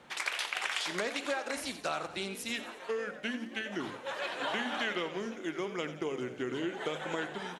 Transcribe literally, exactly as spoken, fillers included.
Și medicul e agresiv, dar dinții... Dinții nu. Dinții rămân, îi luăm la întoarcere, dacă mai sunt